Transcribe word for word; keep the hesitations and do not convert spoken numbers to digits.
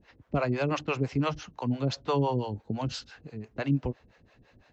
para ayudar a nuestros vecinos con un gasto como es eh, tan importante